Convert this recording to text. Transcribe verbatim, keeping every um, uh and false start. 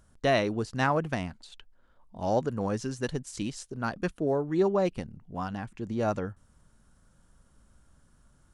Day was now advanced. All the noises that had ceased the night before reawakened, one after the other.